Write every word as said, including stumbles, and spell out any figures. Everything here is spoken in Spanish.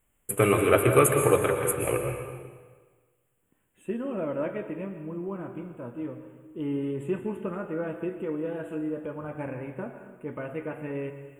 Esto en los gráficos que por otra cosa, la verdad. Sí, no, la verdad que tiene muy buena pinta, tío. Y sí, justo nada, te iba a decir que voy a salir a pegar una carrerita, que parece que hace